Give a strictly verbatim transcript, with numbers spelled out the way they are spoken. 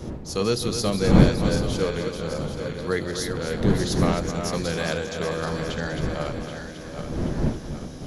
So this was something that uh, showed a, a great, res- uh, good response, and something that added to our armature and uh,